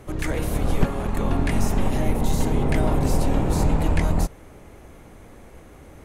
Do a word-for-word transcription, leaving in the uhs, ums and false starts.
Pray for you, I go misbehave just so you noticed you.